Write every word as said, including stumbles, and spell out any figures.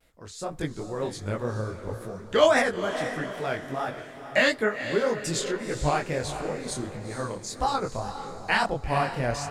or something the world's never heard before, go ahead and let your freak flag fly. Anchor will distribute a podcast for you so it can be heard on Spotify, Apple Podcasts,